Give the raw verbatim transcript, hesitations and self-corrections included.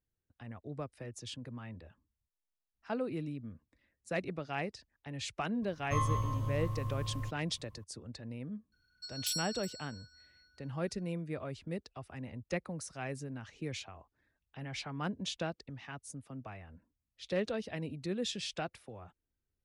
einer oberpfälzischen Gemeinde. Hallo ihr Lieben, seid ihr bereit, eine spannende Reise in die Welt der deutschen Kleinstädte zu unternehmen? Dann schnallt euch an, denn heute nehmen wir euch mit auf eine Entdeckungsreise nach Hirschau, einer charmanten Stadt im Herzen von Bayern. Stellt euch eine idyllische Stadt vor,